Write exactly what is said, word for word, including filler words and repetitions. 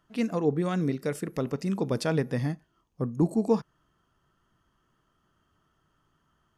एनाकिन और ओबी-वान मिलकर फिर पलपतीन को बचा लेते हैं और डूकू को